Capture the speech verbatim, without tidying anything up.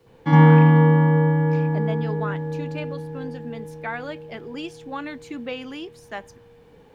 And then you'll want two tablespoons of minced garlic, at least one or two bay leaves. That's